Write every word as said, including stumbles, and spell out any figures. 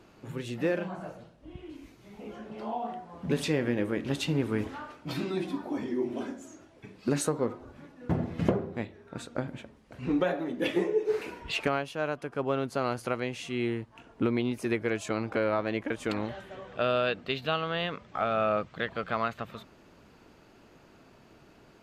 Un frigider? La ce ai nevoie? La ce ai nevoie? Nu știu cu aia eu mas. Lasă acolo. Hai, așa, așa. Nu bea cu mine. Și cam așa arată căbănuța noastră, avem și luminițe de Crăciun, că a venit Crăciunul. Uh, deci, da, lume, uh, cred că cam asta a fost